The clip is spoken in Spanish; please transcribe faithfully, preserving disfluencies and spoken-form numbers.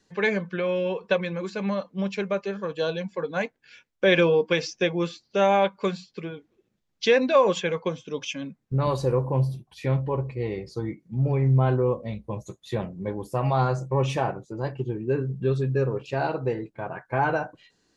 por ejemplo, también me gusta mu- mucho el Battle Royale en Fortnite, pero pues ¿te gusta construyendo o cero construction? No, cero construcción porque soy muy malo en construcción. Me gusta más rochar. Usted sabe que yo, soy de- yo soy de rochar, del cara a cara.